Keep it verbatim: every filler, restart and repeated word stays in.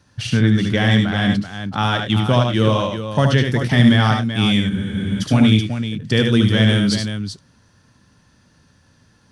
in the game, and uh, you've got your project that came out in twenty twenty, Deadly Venoms.